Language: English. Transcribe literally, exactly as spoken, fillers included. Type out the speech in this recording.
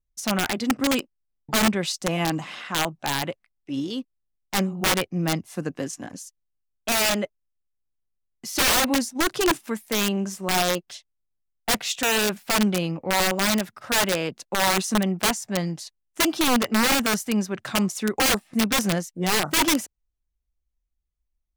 sonar, I didn't really understand how bad it could be and what it meant for the business. And so I was looking for things like extra funding or a line of credit or some investment, thinking that none of those things would come through, or new business, yeah. thinking